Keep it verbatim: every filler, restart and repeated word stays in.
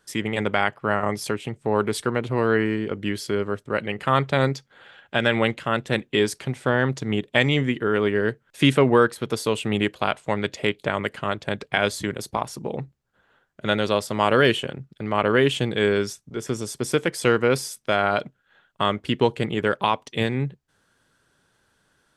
receiving in the background, searching for discriminatory, abusive, or threatening content. And then when content is confirmed to meet any of the earlier, FIFA works with the social media platform to take down the content as soon as possible. And then there's also moderation. And moderation is, this is a specific service that um, people can either opt in